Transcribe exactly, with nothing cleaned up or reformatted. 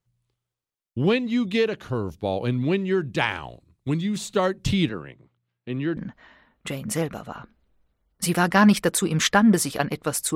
When you get a curveball and when you're down, when you start teetering and you're... Jane selber war. Sie war gar nicht dazu imstande, sich an etwas zu